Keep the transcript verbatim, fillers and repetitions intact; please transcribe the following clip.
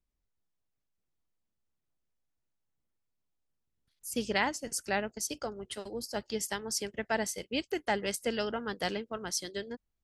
Sí, gracias, claro que sí, con mucho gusto. Aquí estamos siempre para servirte. Tal vez te logro mandar la información de una